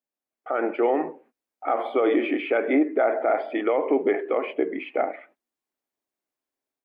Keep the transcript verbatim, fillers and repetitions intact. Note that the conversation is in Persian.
پنجم، افزایش شدید در تحصیلات و بهداشت بیشتر.